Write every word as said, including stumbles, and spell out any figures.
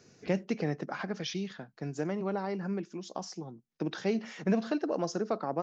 بجد كانت تبقى حاجه فشيخه، كان زماني ولا عايل هم الفلوس اصلا. انت متخيل انت متخيل تبقى مصاريفك عباره